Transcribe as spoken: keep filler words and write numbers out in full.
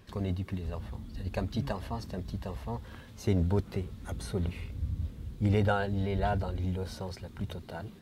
qu'on éduque les enfants. C'est-à-dire qu'un petit enfant, c'est un petit enfant, c'est une beauté absolue. Il est, dans, il est là dans l'innocence la plus totale.